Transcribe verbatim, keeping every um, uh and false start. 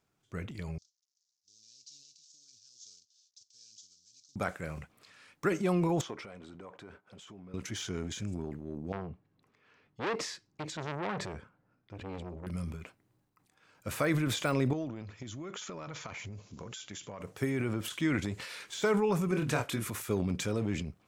Brett Young. Background. Brett Young also trained as a doctor and saw military service in World War One. Yet, it's as a writer that he is more remembered. A favourite of Stanley Baldwin, his works fell out of fashion, but despite a period of obscurity, several have been adapted for film and television,